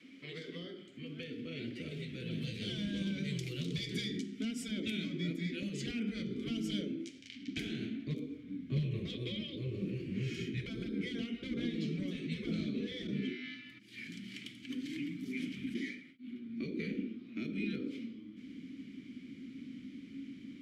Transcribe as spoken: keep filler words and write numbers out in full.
My bet, buddy. Tell you better, buddy. D T. That's it. D T. Scotty Pepper. That's it. Hold on. Hold on. Hold on. You better let me get it. I know that ain't bro. You better let me get it. Okay. I'll beat up.